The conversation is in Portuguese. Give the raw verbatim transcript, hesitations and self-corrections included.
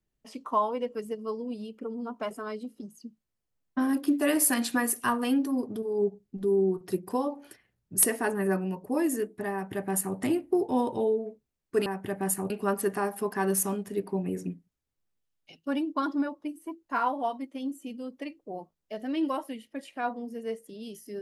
call e depois evoluir para uma peça mais difícil. Ah, que interessante. Mas além do, do, do tricô, você faz mais alguma coisa para para passar o tempo ou, ou para passar o tempo enquanto você está focada só no tricô mesmo? Por enquanto, meu principal hobby tem sido o tricô. Eu também gosto de praticar alguns exercícios.